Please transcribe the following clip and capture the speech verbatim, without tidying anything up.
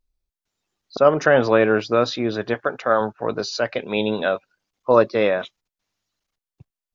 Some translators thus use a different term for this second meaning of politeia.